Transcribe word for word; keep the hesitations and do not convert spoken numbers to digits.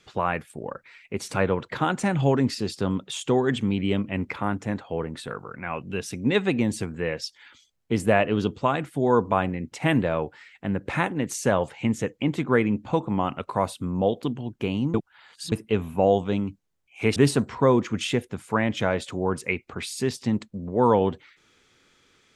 applied for. It's titled Content Holding System, Storage Medium, and Content Holding Server. Now, the significance of this is that it was applied for by Nintendo, and the patent itself hints at integrating Pokemon across multiple games with evolving history. This approach would shift the franchise towards a persistent world